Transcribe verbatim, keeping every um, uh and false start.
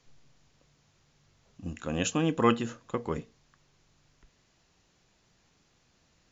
конечно не против какой